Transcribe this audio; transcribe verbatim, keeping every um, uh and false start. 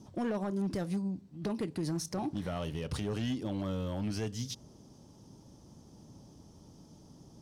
On leur en interview dans quelques instants. Il va arriver. A priori, on, euh, on nous a dit